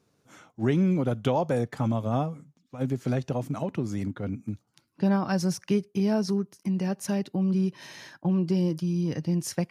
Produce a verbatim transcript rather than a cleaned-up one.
Ring- oder Doorbell-Kamera, weil wir vielleicht darauf ein Auto sehen könnten. Genau, also es geht eher so in der Zeit um die, um die, die, den Zweck